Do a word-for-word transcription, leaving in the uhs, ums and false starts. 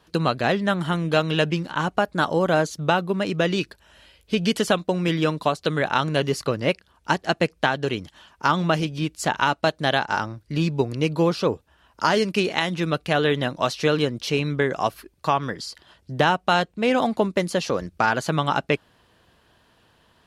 Tumagal ng hanggang labing apat na oras bago maibalik. Higit sa sampung milyong customer ang na-disconnect at apektado rin ang mahigit sa apat na raang libong negosyo. Ayon kay Andrew McKellar ng Australian Chamber of Commerce, dapat mayroong kompensasyon para sa mga apekto.